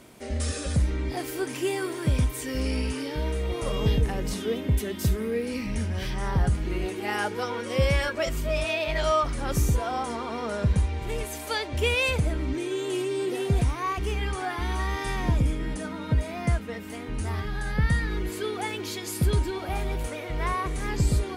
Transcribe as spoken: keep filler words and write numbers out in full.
I forgive it to you. I drink to dream. I pick out on everything. Oh, so please forgive me. I get wild on everything. I'm too anxious to do anything. I